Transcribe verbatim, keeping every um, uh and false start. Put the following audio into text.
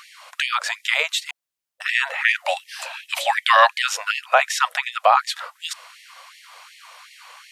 Dogs engaged in and handle. The floor dog doesn't like something in the box.